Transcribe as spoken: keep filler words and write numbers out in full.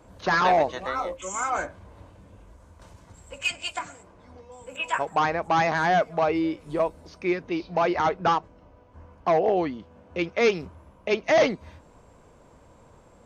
chào một bài nữa bài hai bài dọc kia thì bài áo đập ôi in in in in